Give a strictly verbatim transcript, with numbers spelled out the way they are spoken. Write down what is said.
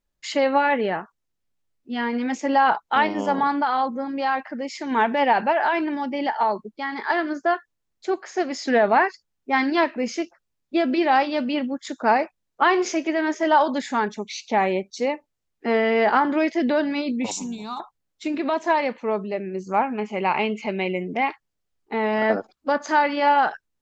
şey var ya. Yani mesela aynı Hmm, zamanda aldığım bir arkadaşım var. Beraber aynı modeli aldık. Yani aramızda çok kısa bir süre var. Yani yaklaşık ya bir ay ya bir buçuk ay. Aynı şekilde mesela o da şu an çok şikayetçi. Ee, Android'e dönmeyi hmm, düşünüyor. Çünkü batarya problemimiz var mesela en temelinde. Ee, evet. batarya